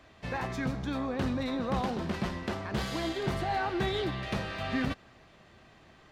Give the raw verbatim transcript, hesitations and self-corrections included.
that you're doing me wrong. And when you tell me